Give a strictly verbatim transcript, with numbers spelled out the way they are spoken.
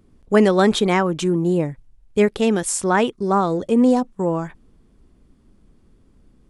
When the luncheon hour drew near, there came a slight lull in the uproar.